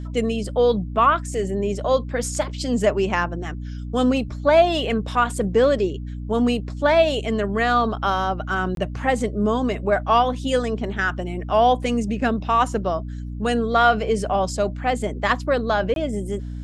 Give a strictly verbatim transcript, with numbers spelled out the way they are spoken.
in these old boxes and these old perceptions that we have in them. When we play in possibility, when we play in the realm of um, the present moment where all healing can happen and all things become possible, when love is also present, that's where love is, is it